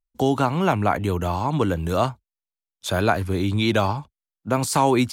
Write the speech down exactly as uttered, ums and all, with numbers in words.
cố gắng làm lại điều đó một lần nữa. Trái lại với ý nghĩ đó, đằng sau ý